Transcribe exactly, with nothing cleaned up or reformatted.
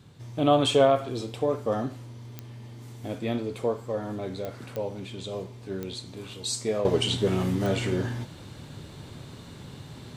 And on the shaft is a torque arm. At the end of the torque arm, exactly twelve inches out, there is a digital scale which is going to measure